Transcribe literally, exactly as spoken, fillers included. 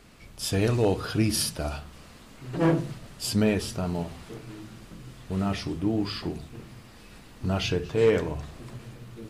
celog Hrista smestamo u našu dušu, naše telo,